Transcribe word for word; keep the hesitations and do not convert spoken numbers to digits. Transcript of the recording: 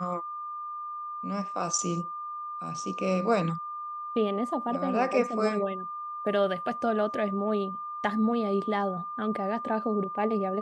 no, no es fácil. Así que bueno, Sí, en esa la parte me verdad que parece muy fue... bueno, pero después todo lo otro es muy, estás muy aislado, aunque hagas trabajos grupales y hables